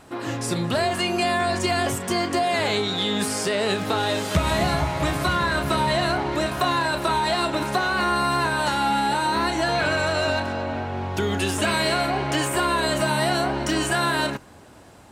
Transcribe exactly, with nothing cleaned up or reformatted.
Some blazing arrows yesterday, you said fire, fire, with fire, fire, with fire, fire, with fire, through desire, desire, desire, desire.